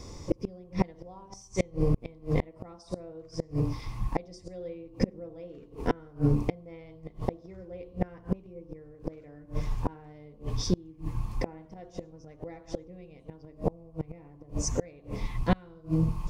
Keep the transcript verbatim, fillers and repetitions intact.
feeling kind of lost and, and at a crossroads, and I just really could relate. Um, and then a year late, not maybe a year later, uh, he got in touch and was like, we're actually doing it. And I was like, oh my God, that's great. Um,